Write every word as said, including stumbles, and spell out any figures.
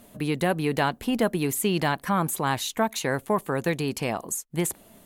w w w dot p w c dot com slash structure for further details. This